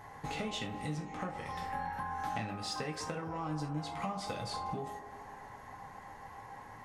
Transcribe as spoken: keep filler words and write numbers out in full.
Communication isn't perfect, and the mistakes that arise in this process will